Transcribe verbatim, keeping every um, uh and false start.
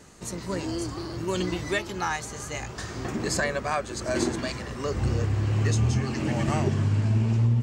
It's important. Mm-hmm. You want to be recognized as that. This ain't about just us just making it look good. This was really going on.